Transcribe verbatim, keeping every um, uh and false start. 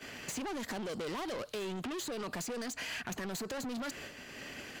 se iba dejando de lado e incluso en ocasiones hasta nosotras mismas